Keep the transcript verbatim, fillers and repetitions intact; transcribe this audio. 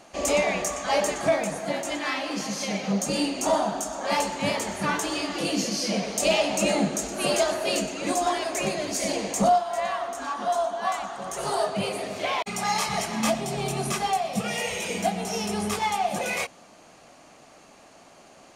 Mary, like the curse, stepping Aisha shit. We more like that, Tommy and Keisha shit. Yeah, you, C L C, you wanna read the shit. Pour out my whole life to a piece of shit. Let me hear you say, let me hear you say.